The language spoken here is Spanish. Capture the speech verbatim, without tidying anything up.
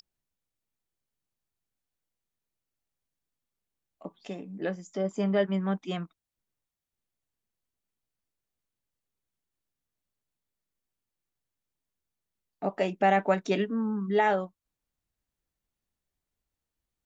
Ok, los estoy haciendo al mismo tiempo. Ok, para cualquier mm, lado.